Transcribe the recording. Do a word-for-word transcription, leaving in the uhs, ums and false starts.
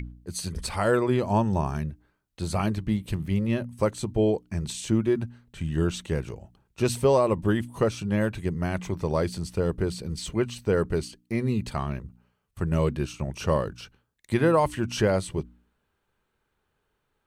It's entirely online, designed to be convenient, flexible, and suited to your schedule. Just fill out a brief questionnaire to get matched with a licensed therapist and switch therapists anytime for no additional charge. Get it off your chest with